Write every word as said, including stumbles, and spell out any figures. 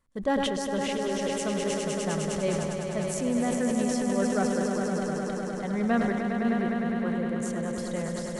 The Duchess, though she wished at some distance down the table, had seen that her niece and Lord Rufford were intimate, and remembered immediately what had been said upstairs.